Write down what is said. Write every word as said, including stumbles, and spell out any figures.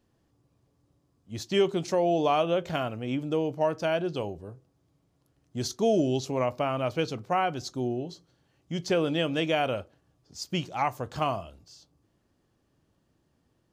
You still control a lot of the economy, even though apartheid is over. Your schools, what I found out, especially the private schools, you telling them they gotta speak Afrikaans.